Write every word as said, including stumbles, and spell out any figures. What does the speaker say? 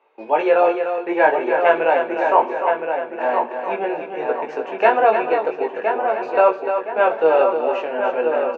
What are regarding the camera and the strong camera and even in the Pixel three camera we get the portrait camera stuff, we have the motion as well.